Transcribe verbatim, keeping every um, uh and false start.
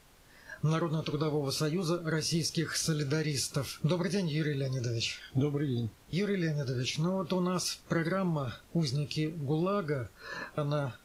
Народно-трудового союза российских солидаристов. Добрый день, Юрий Леонидович. Добрый день. Юрий Леонидович, ну вот у нас программа «Узники ГУЛАГа», она